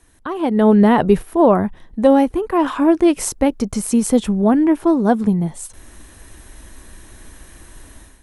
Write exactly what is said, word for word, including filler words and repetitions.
I had known that before, though I think I hardly expected to see such wonderful loveliness.